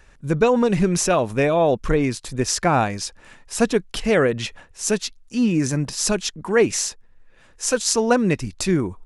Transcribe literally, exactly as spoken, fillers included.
The bellman himself they all praised to the skies. Such a carriage, such ease and such grace! Such solemnity, too!